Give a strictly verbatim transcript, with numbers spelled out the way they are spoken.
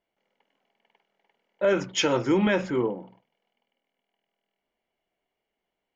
Ad ččeɣ d umatu.